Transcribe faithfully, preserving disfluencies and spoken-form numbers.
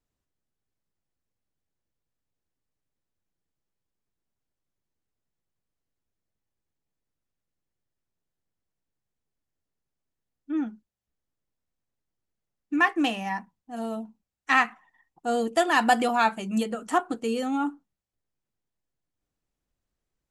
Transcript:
Ừ. Mát mẻ à? ờ à ừ, tức là bật điều hòa phải nhiệt độ thấp một tí đúng không?